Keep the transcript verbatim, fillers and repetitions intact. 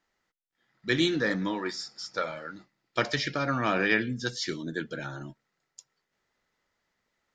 Belinda e Maurice Stern parteciparono alla realizzazione del brano.